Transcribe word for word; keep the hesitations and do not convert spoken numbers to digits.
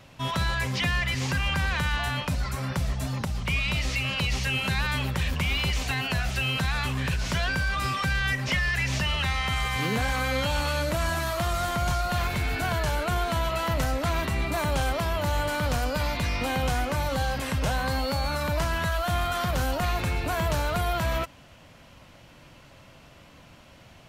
Jadi senang, di sini senang, di sana senang, semua jadi senang. La la la la la la la la la la la la la la